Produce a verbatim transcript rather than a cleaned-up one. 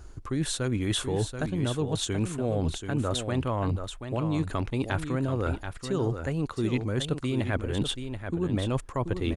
proved so useful so that useful another was soon formed, soon and thus went on, thus went one on. new company one after new another, company after till another, they included most of the inhabitants, of the inhabitants who were men of property,